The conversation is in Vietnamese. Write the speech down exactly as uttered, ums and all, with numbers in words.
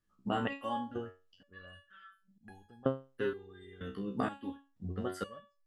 ba mẹ con thôi. Đặc biệt là bố tôi mất từ hồi ờ, tôi ba tuổi, bố tôi mất sớm lắm.